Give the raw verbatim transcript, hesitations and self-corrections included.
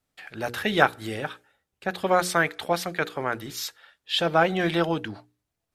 La Treillardière, quatre-vingt-cinq, trois cent quatre-vingt-dix Chavagnes-lès-Redoux